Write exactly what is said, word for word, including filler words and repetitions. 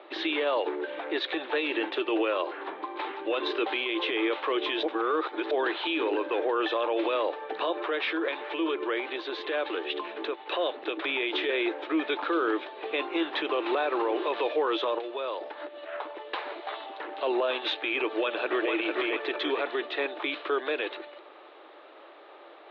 C L is conveyed into the well. Once the B H A approaches the or heel of the horizontal well, pump pressure and fluid rate is established to pump the B H A through the curve and into the lateral of the horizontal well. A line speed of one hundred eighty feet to two hundred ten feet per minute